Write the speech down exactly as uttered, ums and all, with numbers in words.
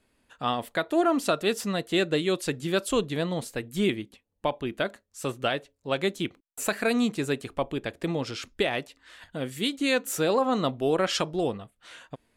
в котором, соответственно, тебе дается девятьсот девяносто девять попыток создать логотип. Сохранить из этих попыток ты можешь пять в виде целого набора шаблонов.